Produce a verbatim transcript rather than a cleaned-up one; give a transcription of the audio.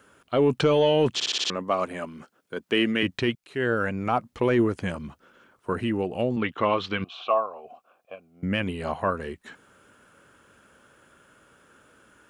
I will tell all about him, that they may take care and not play with him, for he will only cause them sorrow and many a heartache.